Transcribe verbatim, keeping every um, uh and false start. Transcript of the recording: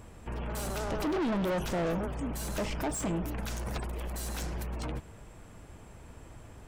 Tá todo mundo lá fora. Vai ficar assim.